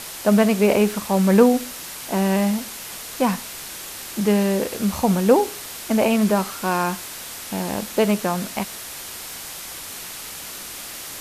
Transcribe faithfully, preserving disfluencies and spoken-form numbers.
dan ben ik weer even gewoon Malou. Uh, ja, de, gewoon Malou. En de ene dag uh, uh, ben ik dan echt